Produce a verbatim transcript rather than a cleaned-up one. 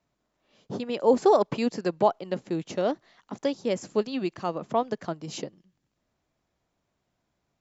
He may also appeal to the board in the future after he has fully recovered from the condition